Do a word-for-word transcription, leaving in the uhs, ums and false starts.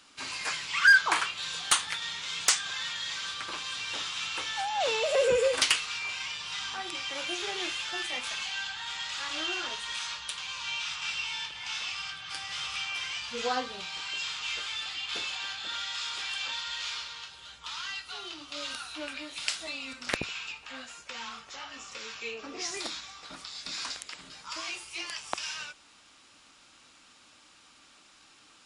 Oye, ¿para qué son las cosas? Ah, no, no, igual bien.